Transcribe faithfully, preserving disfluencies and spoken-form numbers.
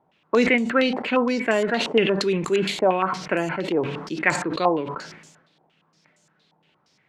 Oedd e'n dweud celwyddau felly rydw i'n gweithio o adre heddiw i gadw golwg.